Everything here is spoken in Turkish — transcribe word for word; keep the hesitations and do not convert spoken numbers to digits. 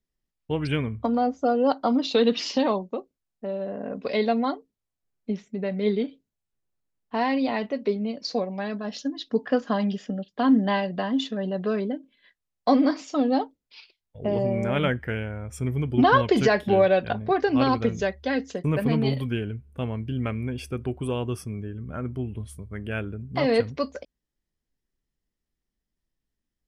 Tabii canım. Ondan sonra ama şöyle bir şey oldu. Ee, bu eleman, ismi de Melih, her yerde beni sormaya başlamış. Bu kız hangi sınıftan, nereden, şöyle böyle. Ondan sonra Allah'ım ne ee, alaka ya? Sınıfını ne bulup ne yapacak yapacak bu ki? arada? Yani Bu arada ne harbiden yapacak gerçekten? sınıfını Hani buldu diyelim. Tamam bilmem ne işte dokuz A'dasın diyelim. Yani buldun sınıfını geldin. Ne evet, yapacaksın? bu